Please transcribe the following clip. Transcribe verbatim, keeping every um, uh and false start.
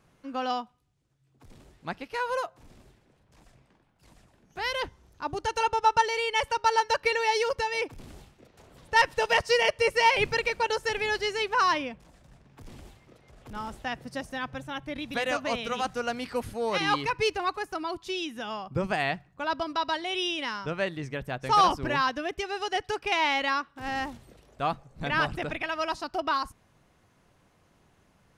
Angolo. Ma che cavolo? Per... Ha buttato la bomba ballerina e sta ballando anche lui, aiutami! Steph, dove accidenti sei? Perché quando servi non ci sei mai? No, Steph, cioè sei una persona terribile. Però ho trovato l'amico fuori. Eh, ho capito, ma questo mi ha ucciso. Dov'è? Con la bomba ballerina. Dov'è il disgraziato? Sopra, dove ti avevo detto che era. Eh. No. Grazie, perché l'avevo lasciato basso.